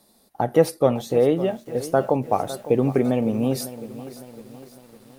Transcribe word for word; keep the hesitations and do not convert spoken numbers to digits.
Aquest consell està compost per un primer ministre.